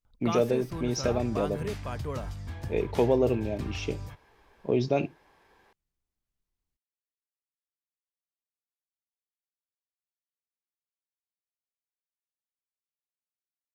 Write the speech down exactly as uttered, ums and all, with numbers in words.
Mücadele etmeyi seven bir adamım. E, kovalarım yani işi. O yüzden